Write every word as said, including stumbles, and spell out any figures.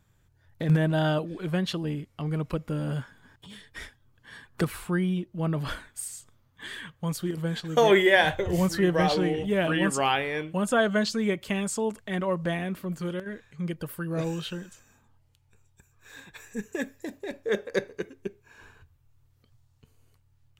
And then uh, eventually, I'm gonna put the the free one of us. Once we eventually, get, oh yeah, once free we eventually, Raul, yeah, free once, Ryan. Once I eventually get canceled and or banned from Twitter, you can get the free Raul shirts.